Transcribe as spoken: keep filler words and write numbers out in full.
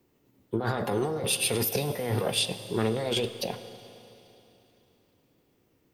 Багата молодь, що розтринькає гроші, марнує життя.